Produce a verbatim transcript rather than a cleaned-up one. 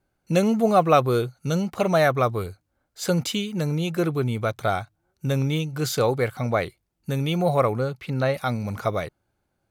नों बुङाब्लाबो नों फोरमायाब्लाबो सोंथि नोंनि गोर्बोनि बाथ्रा नोंनि गोसोआव बेरखांबाय नोंनि महरावनो फिननाय आं मोनखाबाय